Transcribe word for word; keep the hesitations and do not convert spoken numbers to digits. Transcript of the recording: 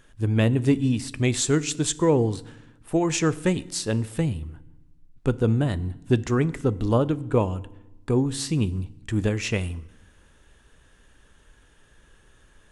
The men of the East may search the scrolls for sure fates and fame, but the men that drink the blood of God go singing to their shame.